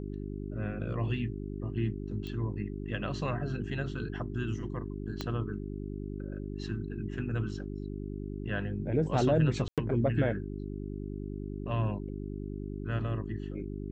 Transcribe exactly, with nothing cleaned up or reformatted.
آه رهيب رهيب، تمثيله رهيب يعني. اصلا انا حاسس ان في ناس حبت الجوكر بسبب ال- الفيلم ده بالذات يعني. الناس واصلا اتعلقت في ناس اصلا بشخصيته بتميل باتمان. اه لا لا رهيب فعلا.